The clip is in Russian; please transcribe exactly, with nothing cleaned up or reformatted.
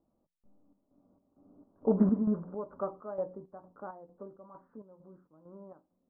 Убери, вот какая ты такая, только машина вышла, нет.